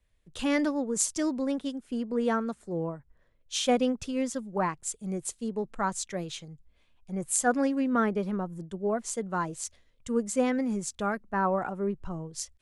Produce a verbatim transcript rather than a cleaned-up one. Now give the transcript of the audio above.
The candle was still blinking feebly on the floor, shedding tears of wax in its feeble prostration, and it suddenly reminded him of the dwarf's advice to examine his dark bower of repose.